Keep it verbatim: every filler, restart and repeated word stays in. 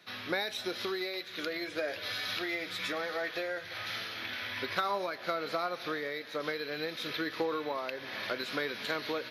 match the three eighths because I use that three eighths joint right there. The cowl I cut is out of three eighths, so I made it an inch and three quarter wide. I just made a template.